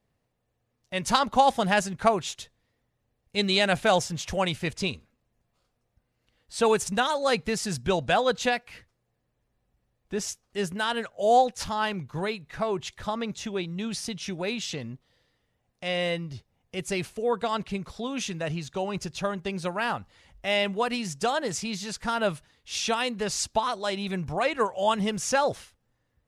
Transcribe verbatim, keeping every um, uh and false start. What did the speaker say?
And Tom Coughlin hasn't coached in the N F L since twenty fifteen. So it's not like this is Bill Belichick. This is not an all-time great coach coming to a new situation, and it's a foregone conclusion that he's going to turn things around. And what he's done is he's just kind of shined this spotlight even brighter on himself.